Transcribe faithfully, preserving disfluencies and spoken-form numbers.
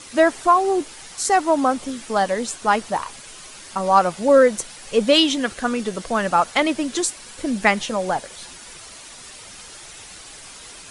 There followed several monthly letters like that. A lot of words, evasion of coming to the point about anything, just conventional letters.